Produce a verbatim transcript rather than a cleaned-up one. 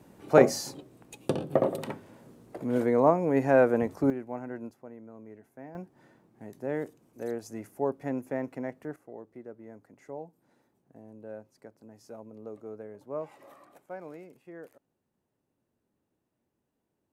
place. Moving along, we have an included one hundred twenty millimeter fan right there. There's the four pin fan connector for P W M control, and uh, it's got the nice Zalman logo there as well. Finally, here